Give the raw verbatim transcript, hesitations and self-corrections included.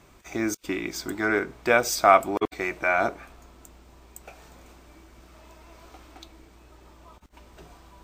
his key. So we go to desktop, locate that.